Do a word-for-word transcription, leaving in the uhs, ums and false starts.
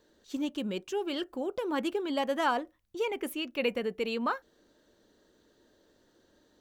இன்னைக்கு மெட்ரோவில் கூட்டம் அதிகம் இல்லாததால் எனக்கு சீட் கிடைத்தது தெரியுமா?